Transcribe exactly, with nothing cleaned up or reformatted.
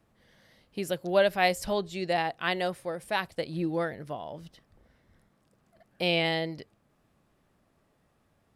He's like, what if I told you that I know for a fact that you were involved? And